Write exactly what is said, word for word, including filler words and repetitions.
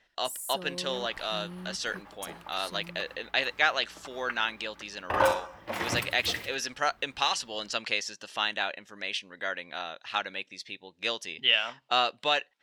Up so up until like a, a certain point, uh, like uh, I got like four non-guilties in a row. It was like actually it was impro impossible in some cases to find out information regarding uh, how to make these people guilty. Yeah. Uh, but